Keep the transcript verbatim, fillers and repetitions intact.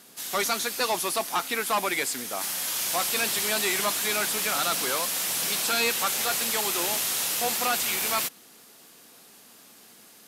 더 이상 쓸데가 없어서 바퀴를 쏴버리겠습니다. 바퀴는 지금 현재 유리막 클리너를 쓰진 않았고요. 이 차의 바퀴 같은 경우도 홈프라치 유리막